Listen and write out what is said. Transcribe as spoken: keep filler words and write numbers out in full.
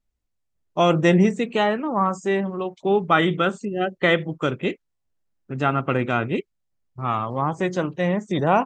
और दिल्ली से क्या है ना, वहां से हम लोग को बाई बस या कैब बुक करके जाना पड़ेगा आगे। हाँ, वहां से चलते हैं सीधा